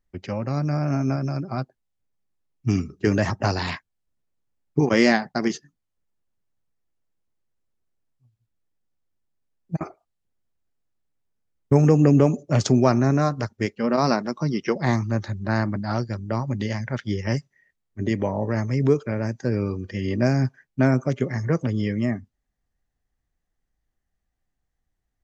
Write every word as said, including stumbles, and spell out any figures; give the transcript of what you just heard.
chỗ đó nó nó nó ở ừ, trường Đại học Đà Lạt. Thú vị à, tại vì nó, đúng đúng đúng đúng ở xung quanh nó nó đặc biệt chỗ đó là nó có nhiều chỗ ăn nên thành ra mình ở gần đó mình đi ăn rất dễ. Mình đi bộ ra mấy bước ra ra tới đường thì nó nó có chỗ ăn rất là nhiều nha.